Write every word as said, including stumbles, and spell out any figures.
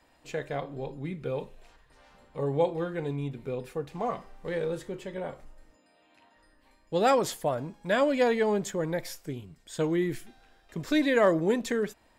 check out what we built or what we're going to need to build for tomorrow. Okay, let's go check it out. Well, that was fun. Now we got to go into our next theme. So we've completed our winter